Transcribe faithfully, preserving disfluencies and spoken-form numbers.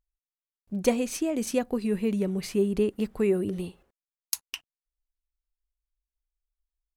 Njahĩ ciarĩ cia kũhiũhĩria mũciĩ irĩ Gĩkũyũ-inĩ.